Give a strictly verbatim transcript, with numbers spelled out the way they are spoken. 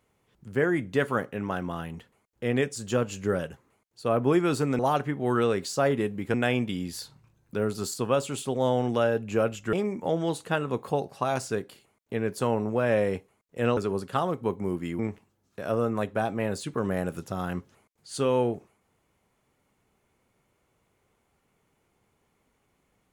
very different in my mind, and it's Judge Dredd. So I believe it was in the, a lot of people were really excited because in the nineties, there's a Sylvester Stallone-led Judge Dredd, almost kind of a cult classic in its own way, and it was a comic book movie, other than like Batman and Superman at the time. So